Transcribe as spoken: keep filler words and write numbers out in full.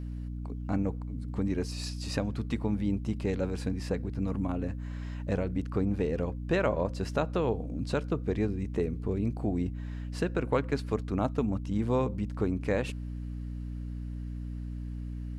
hanno, come dire, ci siamo tutti convinti che la versione di Segwit normale era il Bitcoin vero, però c'è stato un certo periodo di tempo in cui, se per qualche sfortunato motivo Bitcoin Cash